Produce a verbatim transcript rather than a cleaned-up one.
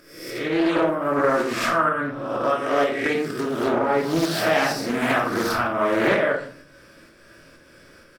You don't remember every turn, but like things, the ride moves fast and you have a good time while you're there.